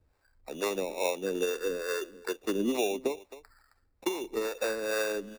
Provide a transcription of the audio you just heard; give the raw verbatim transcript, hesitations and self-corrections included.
almeno oh, nelle eh, intenzioni di voto, che eh,